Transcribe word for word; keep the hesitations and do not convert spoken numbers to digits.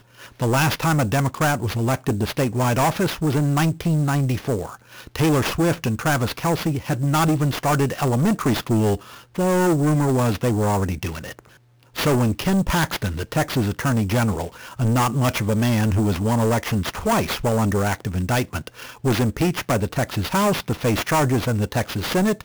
The last time a Democrat was elected to statewide office was in nineteen ninety-four. Taylor Swift and Travis Kelce had not even started elementary school, though rumor was they were already doing it. So when Ken Paxton, the Texas Attorney General, a not much of a man who has won elections twice while under active indictment, was impeached by the Texas House to face charges in the Texas Senate,